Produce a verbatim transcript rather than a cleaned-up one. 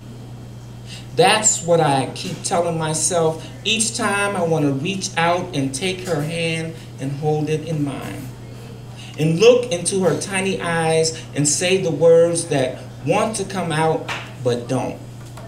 That's what I keep telling myself each time I want to reach out and take her hand and hold it in mine. And look into her tiny eyes and say the words that want to come out but don't.